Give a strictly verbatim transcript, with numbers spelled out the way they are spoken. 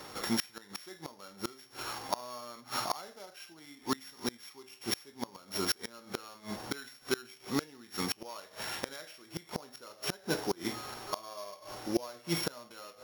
considering Sigma lenses. Um, I've actually recently switched to Sigma lenses, and um, there's there's many reasons why. And actually, he points out technically uh, why he found out